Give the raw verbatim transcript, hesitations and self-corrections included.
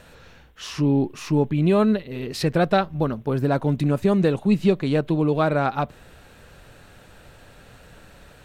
su, su opinión. Eh, se trata, bueno, pues de la continuación del juicio que ya tuvo lugar a, a